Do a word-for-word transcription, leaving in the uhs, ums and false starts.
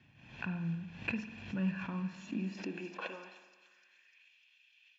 Um, because my house used to be closed.